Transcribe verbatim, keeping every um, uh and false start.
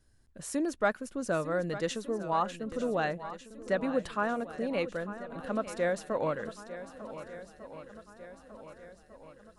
As soon as breakfast was over and the dishes were washed and put away, Debbie would tie on a clean apron and come upstairs for orders.